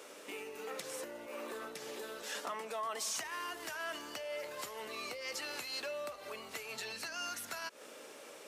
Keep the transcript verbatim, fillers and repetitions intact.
I'm gonna shine.